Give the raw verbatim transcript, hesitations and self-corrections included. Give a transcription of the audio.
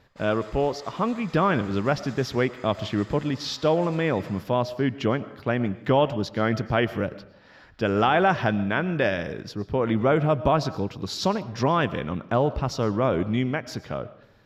Uh, reports, a hungry diner was arrested this week after she reportedly stole a meal from a fast food joint, claiming God was going to pay for it. Delilah Hernandez reportedly rode her bicycle to the Sonic Drive-In on El Paso Road, New Mexico.